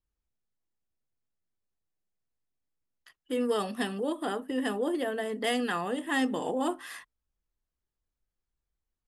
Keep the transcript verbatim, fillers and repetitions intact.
Phim vòng Hàn Quốc hả? Phim Hàn Quốc dạo này đang nổi hai bộ á.